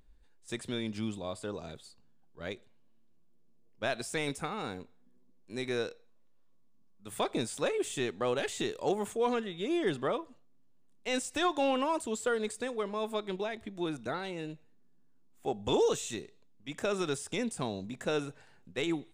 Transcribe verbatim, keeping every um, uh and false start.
Six million Jews lost their lives, right? But at the same time, nigga, the fucking slave shit, bro, that shit over four hundred years, bro. And still going on to a certain extent where motherfucking black people is dying for bullshit because of the skin tone, because they